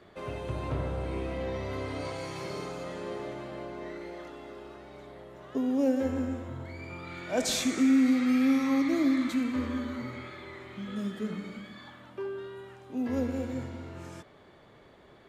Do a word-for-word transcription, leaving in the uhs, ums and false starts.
왜 아침이 오는지 내가 왜